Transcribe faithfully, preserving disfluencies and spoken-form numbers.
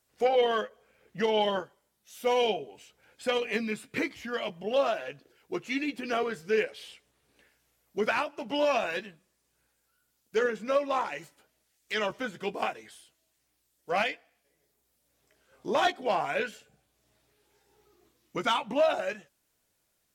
for your souls. So in this picture of blood, what you need to know is this. Without the blood, there is no life in our physical bodies. Right? Likewise, without blood,